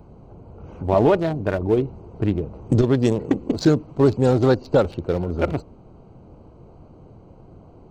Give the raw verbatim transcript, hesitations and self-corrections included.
Володя, дорогой, привет. Добрый день. Сын просит меня называть старший Карамурза.